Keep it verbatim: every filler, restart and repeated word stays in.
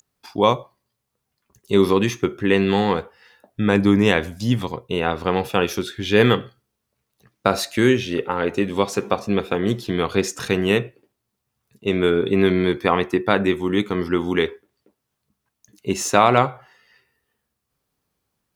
poids et aujourd'hui, je peux pleinement euh, m'adonner à vivre et à vraiment faire les choses que j'aime parce que j'ai arrêté de voir cette partie de ma famille qui me restreignait et, me, et ne me permettait pas d'évoluer comme je le voulais. Et ça, là,